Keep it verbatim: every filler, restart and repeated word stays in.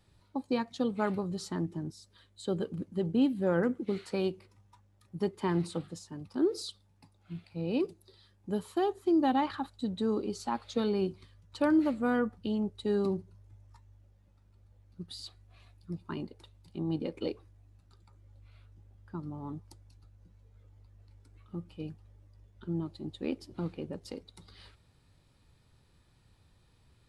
of the actual verb of the sentence. So the, the be verb will take the tense of the sentence. Okay. The third thing that I have to do is actually turn the verb into, oops, I'll find it immediately. Come on. Okay, I'm not into it. Okay, that's it.